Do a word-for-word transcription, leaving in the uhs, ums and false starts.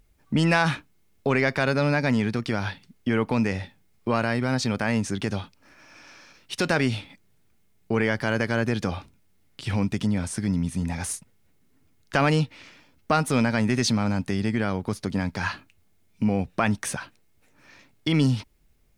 みんな俺が体の中にいるときは喜んで笑い話の種にするけど、ひとたび俺が体から出ると基本的にはすぐに水に流す。たまにパンツの中に出てしまうなんてイレギュラーを起こすときなんかもうパニックさ。意味